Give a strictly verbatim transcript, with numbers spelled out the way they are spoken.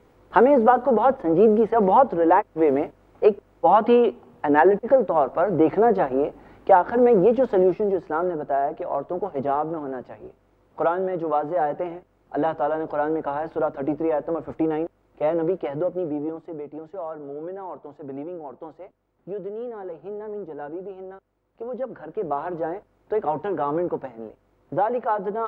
हमें इस बात को बहुत संजीदगी से, बहुत रिलैक्स वे में, एक बहुत ही एनालिटिकल तौर पर देखना चाहिए कि आखिर में ये जो सोल्यूशन जो इस्लाम ने बताया है कि औरतों को हिजाब में होना चाहिए। कुरान में जो वाज़े आयतें हैं, अल्लाह ताला ने कुरान में कहा है सूरह तैंतीस आयत नंबर उनसठ, क्या नबी कह दो अपनी बीवियों से, बेटियों से और मोमिना औरतों से, बिलीविंग औरतों से, युदनीन अलैहिन्ना मिन जलाबिबिहिन्ना, कि वो जब घर के बाहर जाएं तो एक आउटर गारमेंट को पहन लें। ज़ालिका अदना